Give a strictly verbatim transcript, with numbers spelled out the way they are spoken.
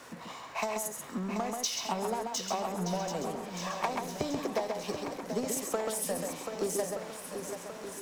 has much, a lot of money. I think that this person is a